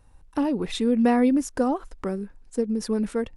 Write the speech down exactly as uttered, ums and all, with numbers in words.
"I wish you would marry Miss Garth, brother," said Miss Winifred.